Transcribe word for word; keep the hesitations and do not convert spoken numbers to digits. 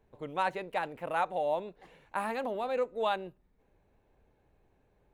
ขอบคุณมากเช่นกันครับผมอ่างั้นผมว่าไม่รบกวน